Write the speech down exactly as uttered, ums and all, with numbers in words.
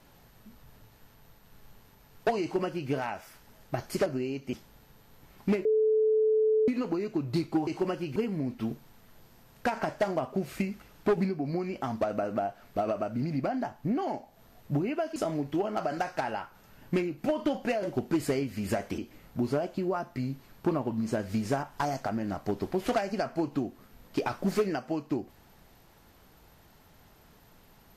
oye komaki grave batika goyete mais bino boye ko décorer komaki grave mutu kaka tango akufi po bino bomoni en ba ba ba ba bimi libanda non boye baki sa mutu wana banda kala mais poto père ko pesa e visa te bozalaki wapi pona ko bisa visa aya kamel na poto po soka yaki na poto ki akufeli na poto